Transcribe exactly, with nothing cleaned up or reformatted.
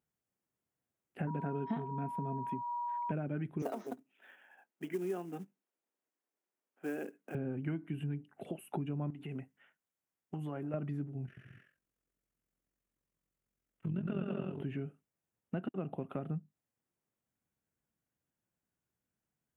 Gel beraber Ha. kuralım. Ben sana anlatayım. Beraber bir kuralım. Tamam. Bir gün uyandın ve e, gökyüzünde koskocaman bir gemi. Uzaylılar bizi bulmuş. Bu ne kadar korkutucu. Ne kadar korkardın?